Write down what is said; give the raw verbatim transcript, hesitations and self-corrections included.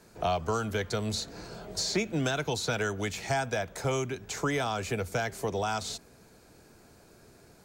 uh, burn victims. Seton Medical Center, which had that code triage in effect for the last